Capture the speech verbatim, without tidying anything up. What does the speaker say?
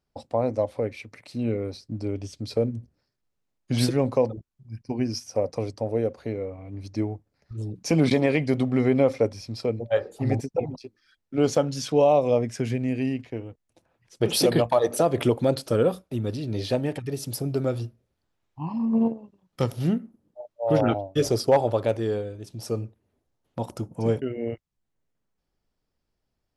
On reparlait la dernière fois avec je sais plus qui euh, de Les Simpsons. Je J'ai sais vu encore des des stories. Ça. Attends, je vais t'envoyer après euh, une vidéo. pas. Tu sais, le générique de W neuf là, des Simpsons. Ouais, ça Ils mettaient ça le le samedi soir avec ce générique. euh, Mais tu sais Super que je bien. parlais de ça avec Lokman tout à l'heure, et il m'a dit, je n'ai jamais regardé les Simpsons de ma vie. Oh, T'as vu? Du coup, je le oh. fais ce soir, on va regarder euh, les Simpsons. Morto, Tu sais ouais. que